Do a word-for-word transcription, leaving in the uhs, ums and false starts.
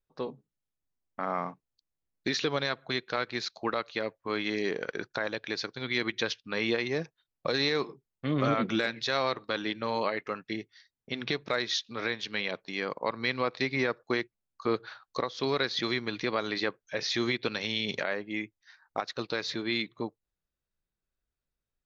तो हाँ, तो इसलिए मैंने आपको ये कहा कि इस कूड़ा की आप ये काइलैक ले सकते हैं, क्योंकि ये अभी जस्ट नई आई है। और ये हम्म हम्म। ग्लेंजा और बेलिनो आई ट्वेंटी इनके प्राइस रेंज में ही आती है। और मेन बात ये कि आपको एक क्रॉसओवर एसयूवी मिलती है। मान लीजिए अब एसयूवी तो नहीं आएगी आजकल, तो एसयूवी को